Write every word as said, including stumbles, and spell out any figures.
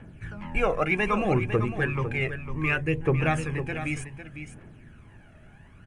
Io rivedo molto di quello che mi ha detto Brass in intervista